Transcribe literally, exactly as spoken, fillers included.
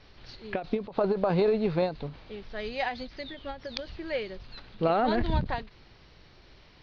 Isso. Capim para fazer barreira de vento. Isso aí a gente sempre planta duas fileiras. Lá, quando né? uma tá